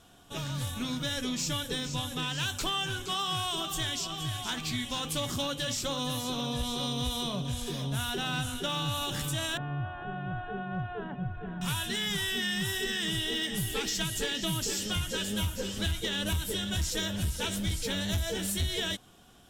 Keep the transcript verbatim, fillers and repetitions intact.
روبرو شده با ملک الموتش، هر کی با تو خودشو در انداخته. علی وحشت دشمن از نفت بگه رزمشه، رزمی که ارسیه